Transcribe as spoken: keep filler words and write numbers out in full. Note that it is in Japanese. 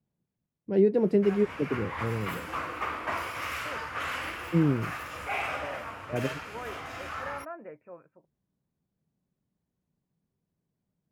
ま、言うても点滴打つだけであれなので。そうですよね。うん。あ、ですごい、え、それはなんで、きょうそ